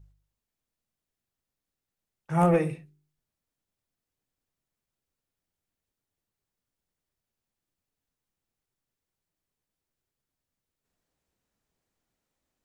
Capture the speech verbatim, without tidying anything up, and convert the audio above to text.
हाँ भाई।